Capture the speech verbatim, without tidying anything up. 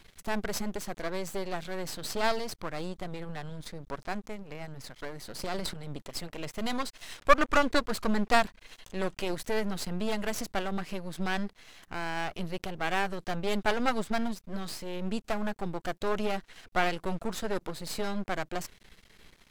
están presentes a través de las redes sociales, por ahí también un anuncio importante, lean nuestras redes sociales, una invitación que les tenemos. Por lo pronto, pues comentar lo que ustedes nos envían. Gracias Paloma G. Guzmán, a Enrique Alvarado también. Paloma Guzmán nos, nos invita a una convocatoria para el concurso de oposición para Plaza.